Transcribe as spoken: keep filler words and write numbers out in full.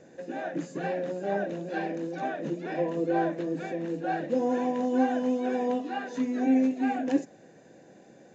شیرینی